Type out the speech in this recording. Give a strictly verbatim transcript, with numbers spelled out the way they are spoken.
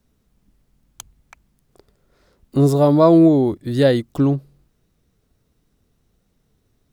Nzram wam wo viayi klong.